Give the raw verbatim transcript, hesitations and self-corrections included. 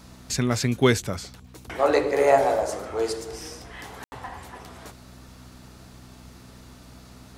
en las encuestas. No le crean a las encuestas.